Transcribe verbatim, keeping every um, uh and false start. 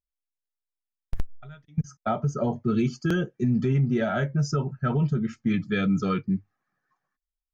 Allerdings gab es auch Berichte, in denen die Ereignisse heruntergespielt werden sollten.